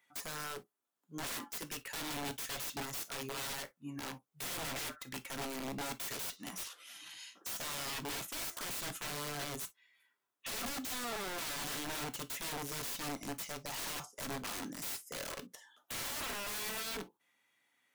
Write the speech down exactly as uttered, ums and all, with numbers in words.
to want to become a nutritionist, or you are, you know, doing work to becoming a nutritionist. So my first question for you is, how did you want to transition into the health and wellness field?